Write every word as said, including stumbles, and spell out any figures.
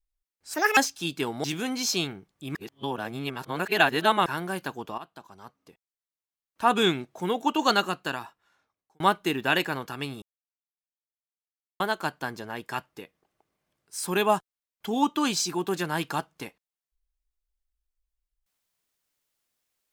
その話聞いて思う。自分自身、今どうらにねまそのだけらでだま考えたことあったかなって。多分、このことがなかったら、困ってる誰かのために、言わなかったんじゃないかって。それは、尊い仕事じゃないかって。